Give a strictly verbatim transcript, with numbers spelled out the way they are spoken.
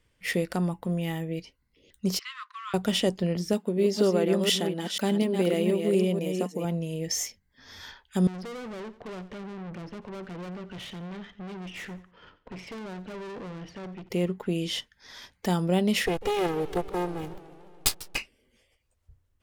bishweka makumi abiri. Nikireebeka orwakashatu niriza kuba izooba ry'omushana kandi embeera y'obwire neeza kuba neeyosya. Amaziba agu barikukurataho nigaza kuba gari ag'akashana n'ebicu kuhisa orwakabiri orwa sabiiti erikwija. Tambura n'eshweta yaawe tokomana.